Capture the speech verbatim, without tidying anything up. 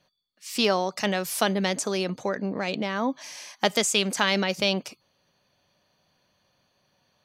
feel kind of fundamentally important right now. At the same time, I think